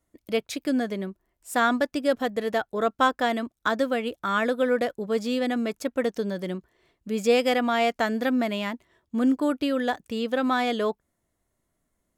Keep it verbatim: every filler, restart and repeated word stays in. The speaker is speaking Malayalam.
രക്ഷിക്കുന്നതിനും സാമ്പത്തിക ഭദ്രത ഉറപ്പാക്കാനും അതുവഴി ആളുകളുടെ ഉപജീവനം മെച്ചപ്പെടുത്തുന്നതിനും വിജയകരമായ തന്ത്രം മെനയാൻ മുൻകൂട്ടിയുള്ള തീവ്രമായ ലോക്